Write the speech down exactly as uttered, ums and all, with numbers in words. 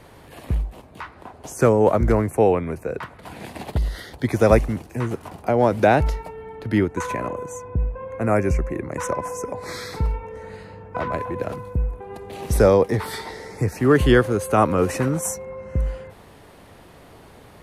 So I'm going full in with it. Because I like, I want that to be what this channel is. I know I just repeated myself, so I might be done. So if, if you were here for the stop motions,